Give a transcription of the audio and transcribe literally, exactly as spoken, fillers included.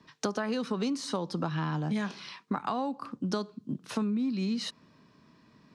dat daar heel veel winst valt te behalen. Ja. Maar ook dat families